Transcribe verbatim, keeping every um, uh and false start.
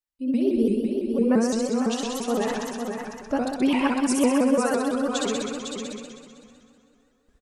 Maybe we must rush for that, but we have to see what